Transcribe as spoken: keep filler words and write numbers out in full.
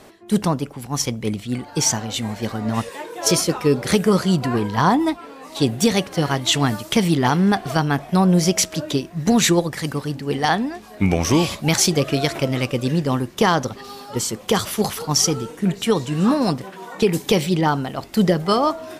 tout en découvrant cette belle ville et sa région environnante. C'est ce que Grégory Douellan, qui est directeur adjoint du Cavillam, va maintenant nous expliquer. Bonjour Grégory Douellan. Bonjour. Merci d'accueillir Canal Académie dans le cadre de ce carrefour français des cultures du monde qu'est le Cavillam. Alors tout d'abord,